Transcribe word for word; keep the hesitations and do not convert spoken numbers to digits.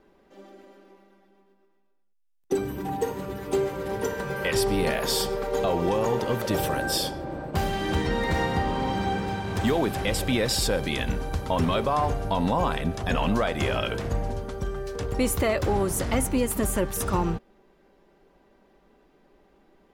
S B S, a world of difference. You're with S B S Serbian, on mobile, online and on radio. Vi ste uz S B S na srpskom.